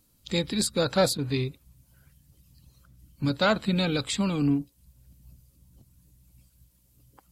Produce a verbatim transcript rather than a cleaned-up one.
તેત્રીસ ગાથા સુધી મતાર્થીના લક્ષણોનું